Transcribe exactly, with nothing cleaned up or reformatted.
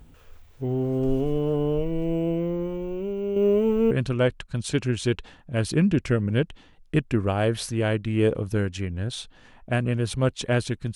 Intellect considers it as indeterminate, it derives the idea of their genus, and inasmuch as it